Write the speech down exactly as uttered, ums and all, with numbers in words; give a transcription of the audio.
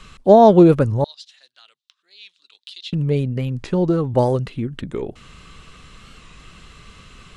All would have been lost had not a brave little kitchen maid named Tilda volunteered to go.